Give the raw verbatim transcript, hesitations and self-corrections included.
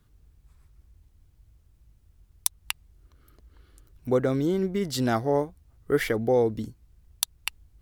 Bɔdɔmnyin bi gyina hɔ rehwɛ ball bi.